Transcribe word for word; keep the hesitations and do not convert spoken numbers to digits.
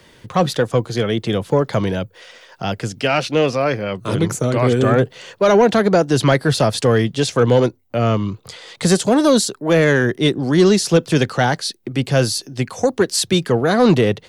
Probably start focusing on eighteen oh four coming up because uh, gosh knows I have. Been. I'm excited. Gosh darn it. But I want to talk about this Microsoft story just for a moment because um, it's one of those where it really slipped through the cracks because the corporate speak around it